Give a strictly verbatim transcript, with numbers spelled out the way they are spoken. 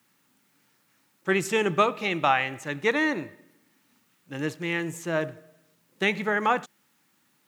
Pretty soon a boat came by and said, "Get in." Then this man said, "Thank you very much.